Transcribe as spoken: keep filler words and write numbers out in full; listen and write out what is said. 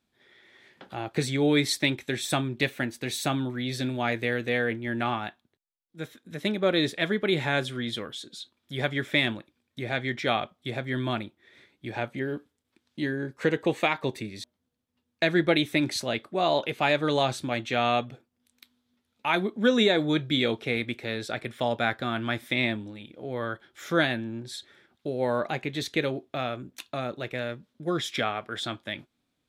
Because uh, you always think there's some difference, there's some reason why they're there and you're not. The th- the thing about it is everybody has resources. You have your family, you have your job, you have your money, you have your your critical faculties. Everybody thinks like, well, if I ever lost my job, I w- really I would be okay because I could fall back on my family or friends, or I could just get a um, uh, like a worse job or something.